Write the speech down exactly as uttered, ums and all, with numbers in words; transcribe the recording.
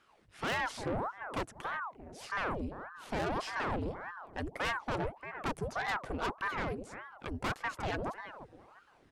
Firefly gets clean slowly, very slowly, and grandmother puts an apple up behind, and that was the end.